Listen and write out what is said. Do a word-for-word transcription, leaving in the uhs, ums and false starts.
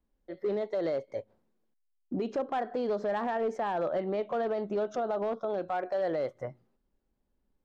Delfines Celeste. Dicho partido será realizado el miércoles veintiocho de agosto en el Parque del Este.